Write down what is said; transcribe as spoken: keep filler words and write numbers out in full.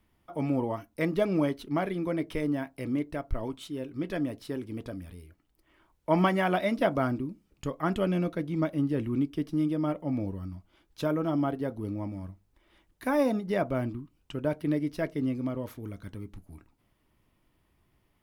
Omurwa en jang'wech maringo ne Kenya e mita prauchiel, mita mia achiel gi mita mia ariyo. Omanyala en jabandu, to anto aneno ka gima en jaluo nikech nyinge mar Omurwa no chalo na mar jagweng'wa moro. Ka en jabandu to dak ne gichake nying mar Wafula kata Wepukulu.